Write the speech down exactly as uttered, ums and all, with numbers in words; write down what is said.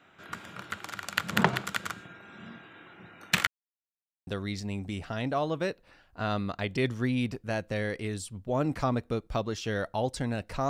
The reasoning behind all of it. Um, I did read that there is one comic book publisher, Alterna Comics,